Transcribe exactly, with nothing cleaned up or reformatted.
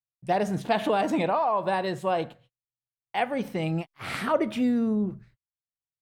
that isn't specializing at all. That is like everything. How did you